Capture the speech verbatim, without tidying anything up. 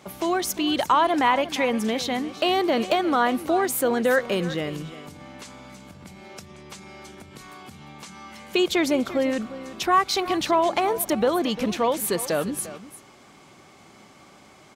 a four-speed automatic transmission, and an inline four-cylinder engine. Features include traction control and stability control systems,